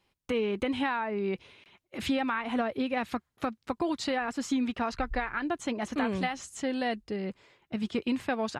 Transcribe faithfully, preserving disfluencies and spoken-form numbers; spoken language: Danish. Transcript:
det, den her øh, fjerde maj halløj ikke er for, for, for god til at altså sige, at vi kan også godt gøre andre ting. Altså, der mm. er plads til, at, øh, at vi kan indføre vores